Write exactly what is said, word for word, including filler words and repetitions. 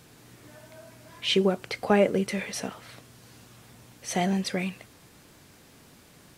She wept quietly to herself. Silence reigned.